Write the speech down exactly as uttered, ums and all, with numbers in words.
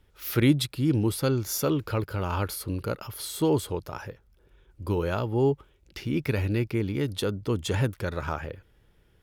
Fridge کی مسلسل کھڑکھڑاہٹ سن کر افسوس ہوتا ہے، گویا وہ ٹھیک رہنے کے لیے جدوجہد کر رہا ہے۔